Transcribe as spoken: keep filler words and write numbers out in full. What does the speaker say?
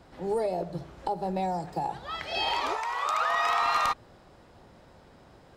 rib of America.